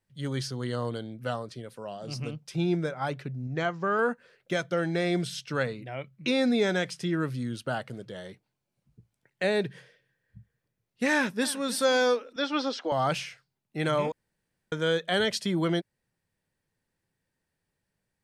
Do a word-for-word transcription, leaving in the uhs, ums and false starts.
Yulisa Leon and Valentina Feroz, mm-hmm. the team that I could never get their names straight nope. in the N X T reviews back in the day. And yeah, this was uh this was a squash, you know. Mm-hmm. The N X T women